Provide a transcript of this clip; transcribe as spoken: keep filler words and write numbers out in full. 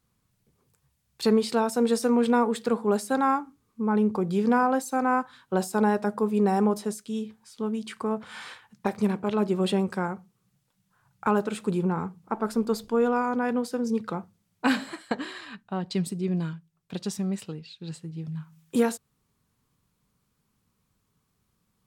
Přemýšlela jsem, že jsem možná už trochu lesaná, malinko divná lesaná, lesané je takový ne moc hezký slovíčko, tak mě napadla divoženka, ale trošku divná. A pak jsem to spojila a najednou jsem vznikla. A čím jsi divná? Proč si myslíš, že jsi divná? Já